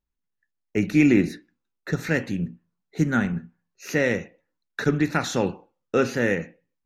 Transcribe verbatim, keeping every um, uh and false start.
ei gilydd, cyffredin, hunain, lle, cymdeithasol, y lle.